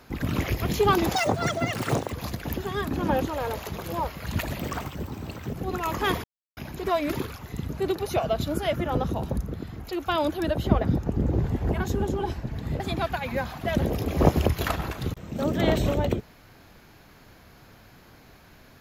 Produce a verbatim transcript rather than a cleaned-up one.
확실하네.上上来了，上来了！哇，我的妈！看这条鱼，这都不小的，成色也非常的好，这个斑纹特别的漂亮。给它收了，收了，发现一条大鱼啊，带着。然后这些石块底。